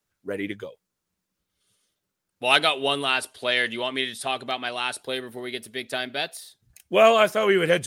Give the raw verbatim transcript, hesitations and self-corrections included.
ready to go. Well, I got one last player. Do you want me to talk about my last player before we get to big time bets? Well, I thought we would head